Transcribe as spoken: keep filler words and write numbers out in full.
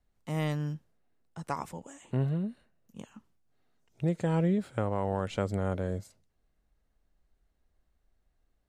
in a thoughtful way. Mm-hmm. Yeah. Nika, how do you feel about award shows nowadays?